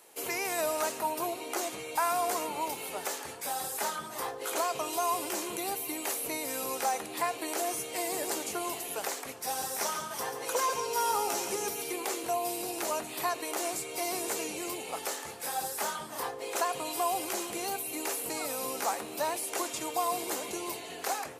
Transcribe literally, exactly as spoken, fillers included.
Feel like a room without a roof. Clap along if you feel like happiness is the truth. Clap along if you know what happiness is to you. Clap along if you feel like that's what you want to do.